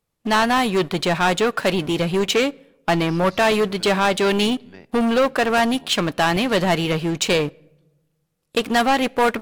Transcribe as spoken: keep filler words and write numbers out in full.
નાના યુદ્ધ જહાજો ખરીદી રહ્યું છે અને મોટા યુદ્ધ જહાજોની હુમલો કરવાની ક્ષમતાને વધારી રહ્યું છે. એક નવા રિપોર્ટ